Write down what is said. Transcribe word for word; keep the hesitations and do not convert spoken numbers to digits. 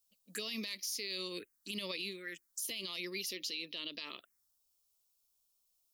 going back to, you know, what you were saying, all your research that you've done about